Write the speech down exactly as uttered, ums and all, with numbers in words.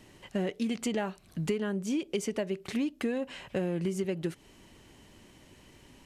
Euh, il était là dès lundi et c'est avec lui que euh, les évêques de